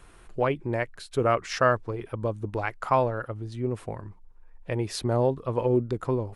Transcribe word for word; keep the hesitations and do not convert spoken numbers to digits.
white neck stood out sharply above the black collar of his uniform, and he smelled of eau de cologne.